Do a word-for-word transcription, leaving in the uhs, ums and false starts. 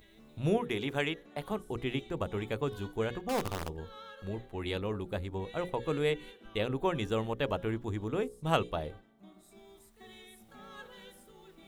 মোৰ ডেলিভাৰীত এখন অতিৰিক্ত বাতৰি কাকত যোগ কৰাটো বৰ ভাল হ'ব। মোৰ পৰিয়ালৰ লোক আহিব আৰু সকলোৱে তেওঁলোকৰ নিজৰ মতে বাতৰি পঢ়িবলৈ ভাল পায়।